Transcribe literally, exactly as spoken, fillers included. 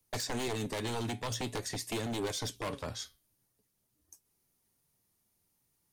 Per accedir a l'interior del dipòsit existien diverses portes.